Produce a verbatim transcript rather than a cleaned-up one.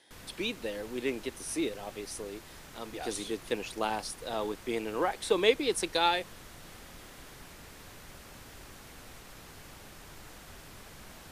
speed there. We didn't get to see it, obviously, um, because yes. he did finish last uh, with being in a wreck. So maybe it's a guy...